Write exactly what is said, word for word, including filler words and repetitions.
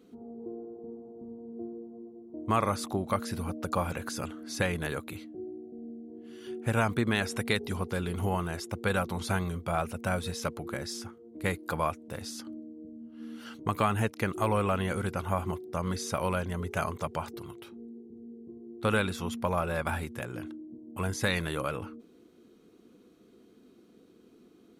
Marraskuu kaksituhattakahdeksan, Seinäjoki. Herään pimeästä ketjuhotellin huoneesta pedatun sängyn päältä täysissä pukeissa, keikkavaatteissa. Makaan hetken aloillani ja yritän hahmottaa, missä olen ja mitä on tapahtunut. Todellisuus palailee vähitellen. Olen Seinäjoella.